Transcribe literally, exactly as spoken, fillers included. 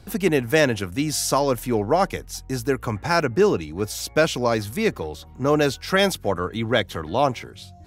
A significant advantage of these solid-fuel rockets is their compatibility with specialized vehicles known as transporter erector launchers.